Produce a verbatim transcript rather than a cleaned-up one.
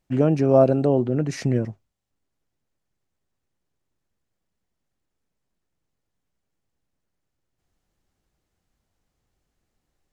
milyon civarında olduğunu düşünüyorum.